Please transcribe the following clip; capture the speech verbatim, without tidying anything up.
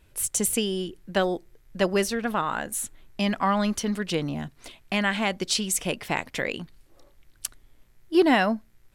to see the the Wizard of Oz in Arlington, Virginia, and I had the Cheesecake Factory. You know,